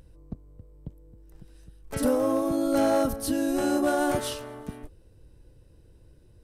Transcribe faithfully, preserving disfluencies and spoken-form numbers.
Don't love too much.